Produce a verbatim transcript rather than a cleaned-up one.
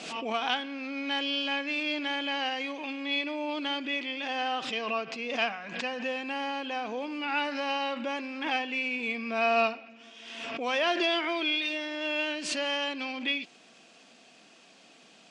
وأن الذين لا يؤمنون بالآخرة أعتدنا لهم عذابا أليما ويدعو الإنسان